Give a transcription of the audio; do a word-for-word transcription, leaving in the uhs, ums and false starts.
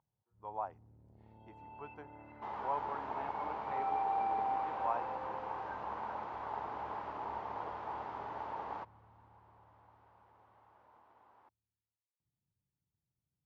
the light. If you put the oil burning lamp on the table, you get light.